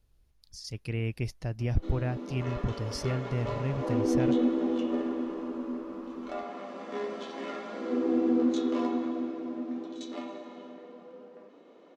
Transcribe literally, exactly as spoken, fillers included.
Se cree que esta diáspora tiene el potencial de revitalizar